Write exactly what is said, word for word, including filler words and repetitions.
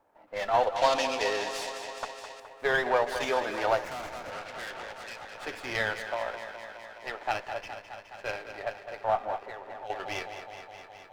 And all the plumbing is very well sealed, and the electronics are sixty Air cars. They were kind of touchy, so you have to take a lot more care with older vehicles.